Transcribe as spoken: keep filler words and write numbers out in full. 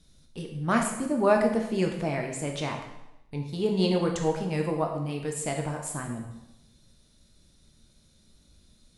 "It must be the work of the field fairy," said Jack, when he and Nina were talking over what the neighbors said about Simon.